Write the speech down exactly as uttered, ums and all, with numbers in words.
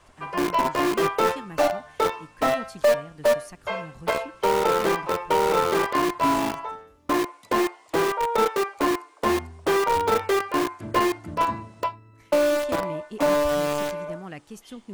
une confirmation et que vont-ils faire de ce sacrement reçu? Confirmer et apprendre, c'est évidemment la question que nous